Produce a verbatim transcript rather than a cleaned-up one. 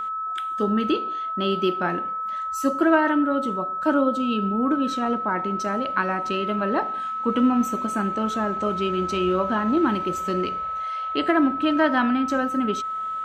తొమ్మిది నెయ్యి దీపాలు. శుక్రవారం రోజు ఒక్కరోజు ఈ మూడు విషయాలు పాటించాలి. అలా చేయడం వల్ల కుటుంబం సుఖ సంతోషాలతో జీవించే యోగాన్ని మనకిస్తుంది. ఇక్కడ ముఖ్యంగా గమనించవలసిన విషయం